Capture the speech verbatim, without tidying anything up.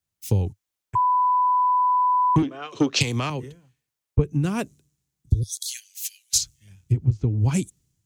folk who, who came out, yeah. but not those folks. Yeah. It was the white